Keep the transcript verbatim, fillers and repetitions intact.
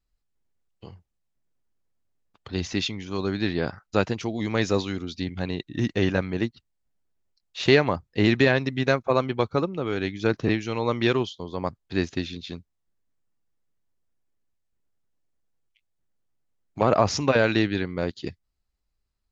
PlayStation güzel olabilir ya. Zaten çok uyumayız, az uyuruz diyeyim. Hani e- eğlenmelik. Şey ama Airbnb'den falan bir bakalım da böyle güzel televizyon olan bir yer olsun o zaman PlayStation için. Var aslında, ayarlayabilirim belki.